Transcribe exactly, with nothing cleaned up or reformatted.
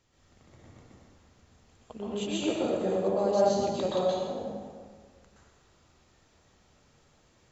включи ка первоклассников